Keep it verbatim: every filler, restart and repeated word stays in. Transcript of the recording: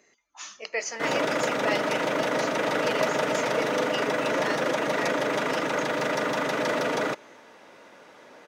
El personaje principal de algunas de sus novelas es el detective privado Ricardo Flint.